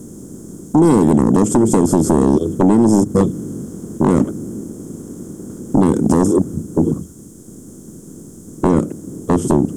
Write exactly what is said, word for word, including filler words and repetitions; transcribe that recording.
Nee, genau, da stimme ich dann zu. Also das Problem ist es halt, ja. Nee, das ist, ja, das stimmt.